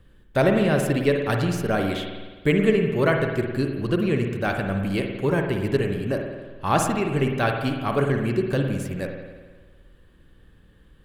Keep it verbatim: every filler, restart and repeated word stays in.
தலைமை ஆசிரியர் அஜீஸ் ராயேஷ், பெண்களின் போராட்டத்திற்கு உதவியளித்ததாக நம்பிய போராட்ட எதிரணியினர் ஆசிரியர்களை தாக்கி அவர்கள் மீது கல் வீசினர்.